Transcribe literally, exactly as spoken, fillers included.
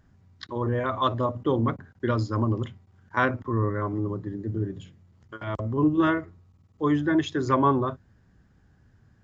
oraya adapte olmak biraz zaman alır. Her programlama dilinde böyledir. Bunlar o yüzden işte zamanla